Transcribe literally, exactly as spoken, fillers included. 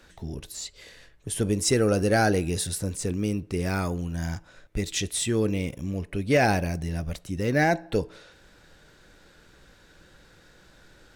corsi. Questo pensiero laterale che sostanzialmente ha una percezione molto chiara della partita in atto